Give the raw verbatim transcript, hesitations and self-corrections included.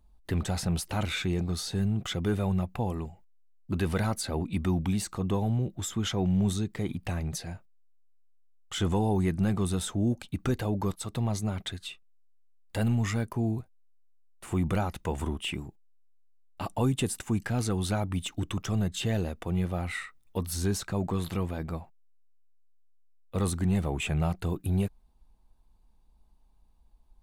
Tymczasem starszy jego syn przebywał na polu. Gdy wracał i był blisko domu, usłyszał muzykę i tańce. Przywołał jednego ze sług i pytał go, co to ma znaczyć. Ten mu rzekł: twój brat powrócił, a ojciec twój kazał zabić utuczone ciele, ponieważ odzyskał go zdrowego. Rozgniewał się na to i nie